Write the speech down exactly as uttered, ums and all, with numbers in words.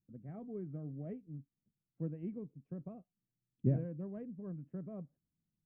The Cowboys are waiting for the Eagles to trip up. Yeah, they're, they're waiting for them to trip up.